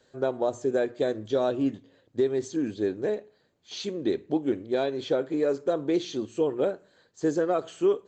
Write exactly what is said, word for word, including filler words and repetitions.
bahsederken cahil demesi üzerine şimdi bugün yani şarkıyı yazdıktan beş yıl sonra Sezen Aksu